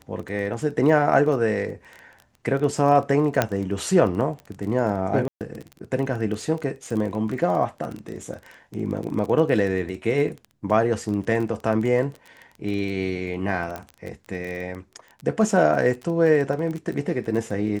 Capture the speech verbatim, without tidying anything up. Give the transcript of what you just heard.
porque no sé, tenía algo de, creo que usaba técnicas de ilusión, ¿no? Que tenía sí. algo de, de técnicas de ilusión que se me complicaba bastante esa. Y me, me acuerdo que le dediqué varios intentos también y nada, este... Después ah, estuve también, viste, viste que tenés ahí